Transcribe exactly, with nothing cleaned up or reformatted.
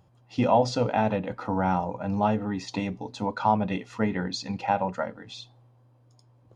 He also added a corral and livery stable to accommodate freighters and cattle drivers.